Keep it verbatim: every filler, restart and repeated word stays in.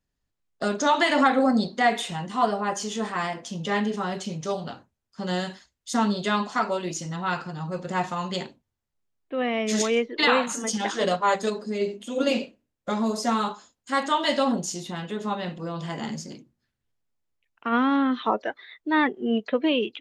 呃，装备的话，如果你带全套的话，其实还挺占地方，也挺重的。可能像你这样跨国旅行的话，可能会不太方便。对，我也是，我也是这两次潜水么想的。的话，就可以租赁，然后像它装备都很齐全，这方面不用太担心。啊，好的，那你可不可以